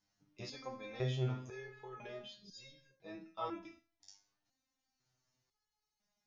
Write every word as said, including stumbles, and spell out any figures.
is a combination of their forenames Zeev and Andy.